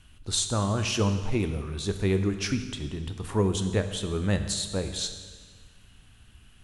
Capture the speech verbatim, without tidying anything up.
The stars shone paler, as if they had retreated into the frozen depths of immense space.